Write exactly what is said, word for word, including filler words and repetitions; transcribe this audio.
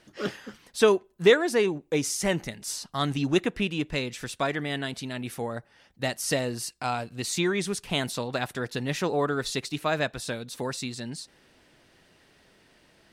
So there is a, a sentence on the Wikipedia page for Spider-Man nineteen ninety-four that says uh, the series was canceled after its initial order of sixty-five episodes, four seasons.